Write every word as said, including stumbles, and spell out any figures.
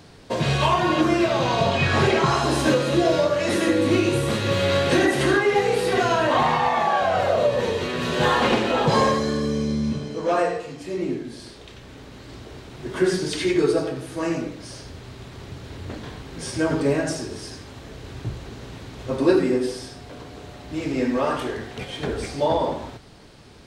The Christmas tree goes up in flames. The snow dances. Oblivious, Mimi and Roger share a small